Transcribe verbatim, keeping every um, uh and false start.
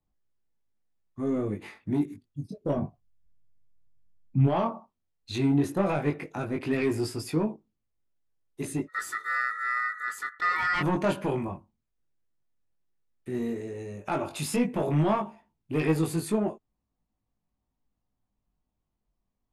Oui, oui, oui. Mais tu sais quoi, moi, j'ai une histoire avec, avec les réseaux sociaux et c'est un avantage pour moi. Et, alors, tu sais, pour moi, les réseaux sociaux